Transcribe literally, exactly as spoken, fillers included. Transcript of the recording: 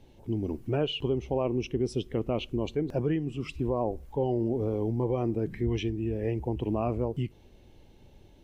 número um. Mas podemos falar nos cabeças de cartaz que nós temos. Abrimos o festival com uh, uma banda que hoje em dia é incontornável e